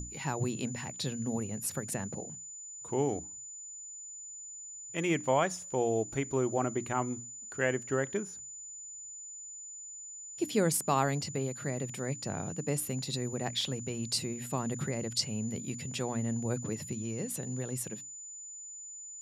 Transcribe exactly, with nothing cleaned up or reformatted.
how we impacted an audience, for example. Cool. Any advice for people who want to become creative directors? If you're aspiring to be a creative director, the best thing to do would actually be to find a creative team that you can join and work with for years and really sort of